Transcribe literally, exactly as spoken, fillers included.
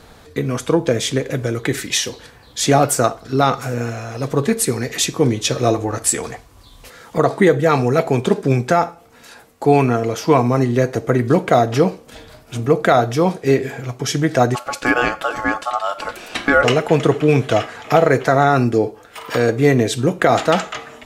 il nostro utensile è bello che fisso. Si alza la, eh, la protezione e si comincia la lavorazione. Ora qui abbiamo la contropunta con la sua maniglietta per il bloccaggio, sbloccaggio e la possibilità di la contropunta arretrando eh, viene sbloccata